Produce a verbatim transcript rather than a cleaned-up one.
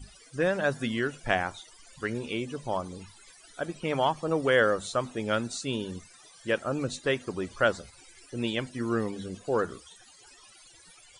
Then, as the years passed, bringing age upon me, I became often aware of something unseen, yet unmistakably present, in the empty rooms and corridors.